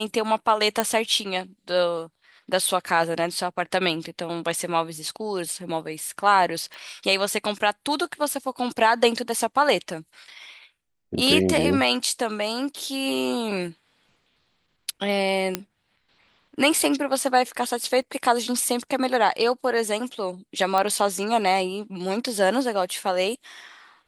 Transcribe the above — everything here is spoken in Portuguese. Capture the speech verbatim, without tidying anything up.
ter uma paleta certinha do, da sua casa, né, do seu apartamento. Então, vai ser móveis escuros, móveis claros. E aí você comprar tudo que você for comprar dentro dessa paleta. E ter em Entendi. mente também que é, nem sempre você vai ficar satisfeito, porque cada gente sempre quer melhorar. Eu, por exemplo, já moro sozinha, né, aí muitos anos, igual eu te falei.